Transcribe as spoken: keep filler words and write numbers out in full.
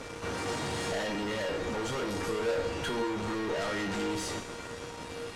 and it had also included two blue L E Ds